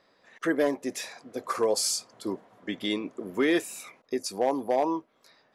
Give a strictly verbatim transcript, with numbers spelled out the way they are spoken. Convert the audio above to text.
prevented the cross to begin with. It's one one.